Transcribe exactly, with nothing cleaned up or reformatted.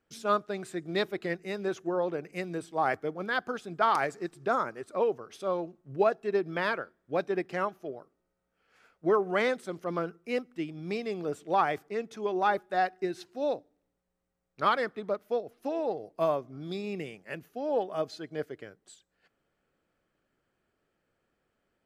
something significant in this world and in this life. But when that person dies, it's done. It's over. So what did it matter? What did it count for? We're ransomed from an empty, meaningless life into a life that is full. Not empty, but full. Full of meaning and full of significance.